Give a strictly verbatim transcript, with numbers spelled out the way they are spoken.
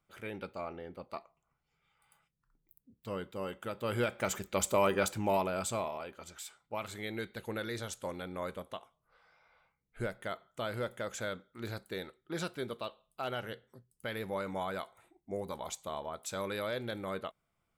grindataan, niin tota, toi, toi, kyllä toi hyökkäyskin tuosta oikeasti maaleja saa aikaiseksi. Varsinkin nyt, kun ne lisäsi tonne noi tota, hyökkä, tai hyökkäykseen lisättiin, lisättiin tota N R-pelivoimaa ja muuta vastaavaa. Et se oli jo ennen noita